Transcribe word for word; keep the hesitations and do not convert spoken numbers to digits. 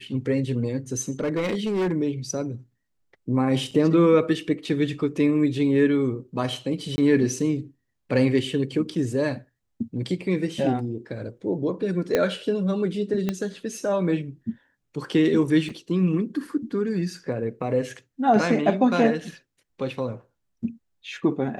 empreendimentos, assim, para ganhar dinheiro mesmo, sabe? Mas tendo Sim. a perspectiva de que eu tenho um dinheiro, bastante dinheiro, assim, para investir no que eu quiser, no que que eu É. investiria, cara? Pô, boa pergunta. Eu acho que no ramo de inteligência artificial mesmo, porque eu vejo que tem muito futuro isso, cara. Parece que, Não, para assim, é mim, porque. parece. Pode falar. Desculpa,